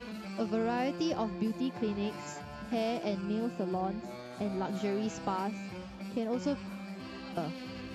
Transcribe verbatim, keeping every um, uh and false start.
A variety of beauty clinics, hair and nail salons, and luxury spas can also uh,